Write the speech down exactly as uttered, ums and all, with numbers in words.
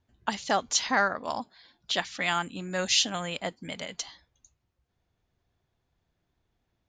I felt terrible, Geoffrion emotionally admitted.